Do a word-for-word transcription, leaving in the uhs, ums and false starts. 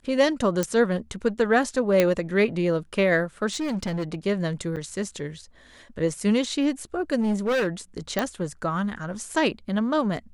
He then told the servant to put the rest away with a great deal of care, for she intended to give them to her sisters. But as soon as she had spoken these words, the chest was gone out of sight in a moment.